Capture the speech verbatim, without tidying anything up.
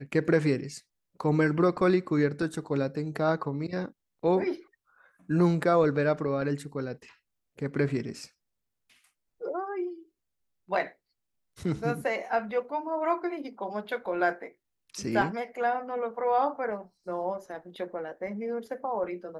¿Qué prefieres? ¿Comer brócoli cubierto de chocolate en cada comida o Uy, nunca volver a probar el chocolate? ¿Qué prefieres? uy. Bueno, no sé, ah, yo como brócoli y como chocolate. Quizás Sí, mezclado no lo he probado, pero no, o sea, mi chocolate es mi dulce favorito, no